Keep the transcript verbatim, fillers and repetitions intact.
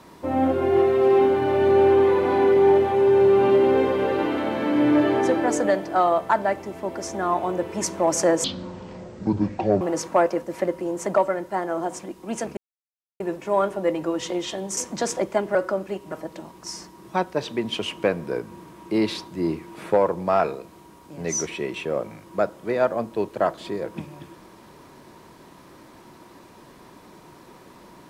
Mister President, uh, I'd like to focus now on the peace process. With the Communist Party of the Philippines, the government panel has recently withdrawn from the negotiations, just a temporary complete of the talks. What has been suspended is the formal yes. negotiation. But we are on two tracks here. Mm-hmm.